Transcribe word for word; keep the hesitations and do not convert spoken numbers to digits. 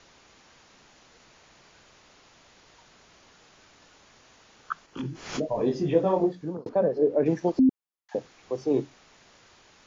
Não, esse dia tava muito frio, meu. Cara, a gente conseguiu. Tipo assim,